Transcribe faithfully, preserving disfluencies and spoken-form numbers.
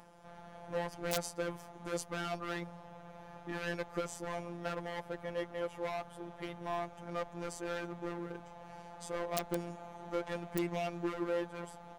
Northwest of this boundary, you're in the crystalline, metamorphic, and igneous rocks of the Piedmont, and up in this area, the Blue Ridge. So up in the, in the Piedmont and Blue Ridge, there's